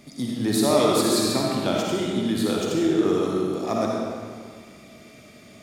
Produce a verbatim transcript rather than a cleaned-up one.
Il les a, ces armes qu'il a achetées, il les a achetées euh, à Macron.